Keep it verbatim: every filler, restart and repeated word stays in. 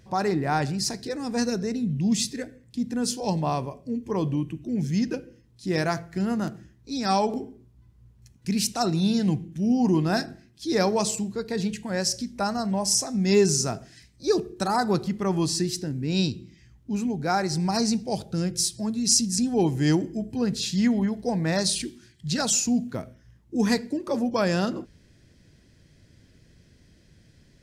aparelhagem. Isso aqui era uma verdadeira indústria que transformava um produto com vida, que era a cana, em algo cristalino, puro, né? Que é o açúcar que a gente conhece, que está na nossa mesa. E eu trago aqui para vocês também os lugares mais importantes onde se desenvolveu o plantio e o comércio de açúcar. O Recôncavo Baiano,